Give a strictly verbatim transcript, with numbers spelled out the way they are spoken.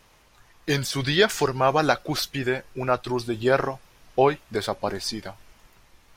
En su día formaba la cúspide una cruz de hierro, hoy desaparecida.